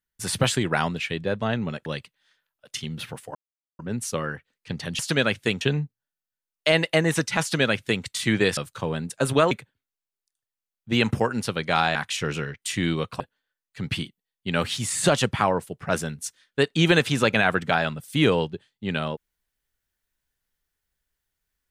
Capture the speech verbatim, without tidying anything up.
especially around the trade deadline when it, like a team's performance or contention. Testament, I think, and and it's a testament, I think, to this of Cohen's as well. Like, the importance of a guy like Scherzer to a club compete. You know, he's such a powerful presence that even if he's like an average guy on the field, you know,